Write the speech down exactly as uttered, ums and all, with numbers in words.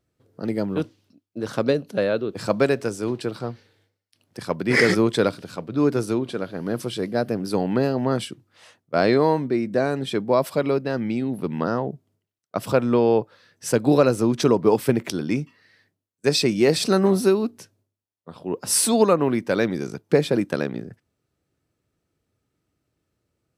אני גם לא. לכבד את היהדות. לכבד את הזהות שלך. תכבדי את הזהות שלך, תכבדו את הזהות שלכם, מאיפה שהגעתם, זה אומר משהו. והיום בעידן שבו אף אחד לא יודע מי הוא ומה הוא, אף אחד לא סגור על הזהות שלו באופן כללי, זה שיש לנו זהות, אנחנו, אסור לנו להתעלם מזה, זה פשע להתעלם מזה.